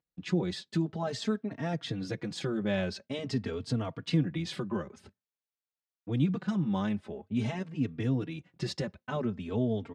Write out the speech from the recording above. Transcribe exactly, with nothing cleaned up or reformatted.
choice to apply certain actions that can serve as antidotes and opportunities for growth. When you become mindful, you have the ability to step out of the old